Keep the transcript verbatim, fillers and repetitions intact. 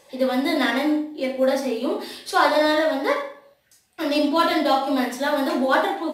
இது வந்து நனைய கூட செய்யும். ஸோ அதனால் வந்து அந்த இம்பார்ட்டன்ட் டாக்குமெண்ட்ஸ்லாம் வந்து வாட்டர் ப்ரூஃப்